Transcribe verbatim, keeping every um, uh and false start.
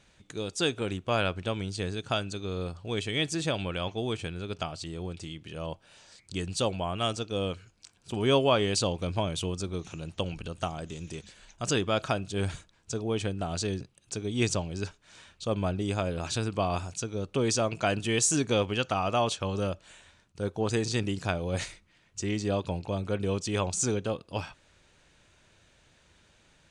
个这个礼拜啦，比较明显是看这个味全，因为之前我们有聊过味全的这个打击的问题比较严重嘛，那这个左右外野手跟胖也说这个可能洞比较大一点点。那这礼拜看就这个味全打线，这个叶总也是算蛮厉害的啦，就是把这个对上感觉四个比较打得到球的，对郭天信、李凯威、吉吉吉到巩冠跟刘基宏四个就哇，